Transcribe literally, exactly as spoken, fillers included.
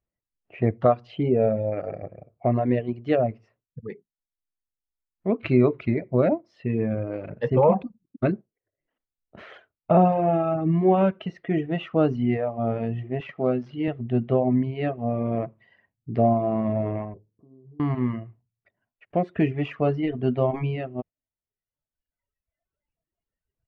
Tu es parti euh, en Amérique directe. Oui. Ok, ok, ouais, c'est euh, Et c'est toi? plutôt pas mal. Euh, moi, qu'est-ce que je vais choisir? Euh, je vais choisir de dormir euh, dans... Hmm, je pense que je vais choisir de dormir